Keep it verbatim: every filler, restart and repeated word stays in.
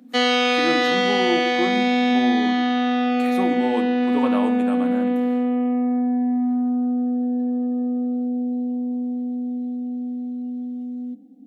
지금 중국은 뭐 계속 뭐 보도가 나옵니다만은